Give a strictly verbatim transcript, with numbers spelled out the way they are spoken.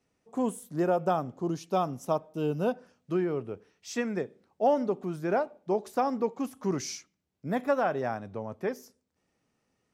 dokuz liradan, kuruştan sattığını duyurdu. Şimdi on dokuz lira doksan dokuz kuruş. Ne kadar yani domates?